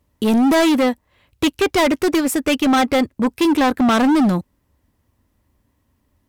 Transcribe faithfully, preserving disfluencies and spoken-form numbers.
എന്താ ഇത്? ടിക്കറ്റ് അടുത്ത ദിവസത്തേക്ക് മാറ്റാൻ ബുക്കിംഗ് ക്ലാർക്ക് മറന്നെന്നോ?